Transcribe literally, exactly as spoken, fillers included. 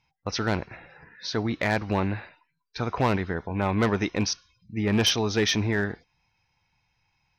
Let's run it. So we add one to the quantity variable. Now remember the inst the initialization here